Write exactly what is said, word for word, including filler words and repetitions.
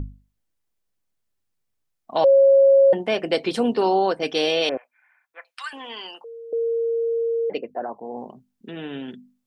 어, 근데 근데 비숑도 되게 예쁜 되겠더라고. 음.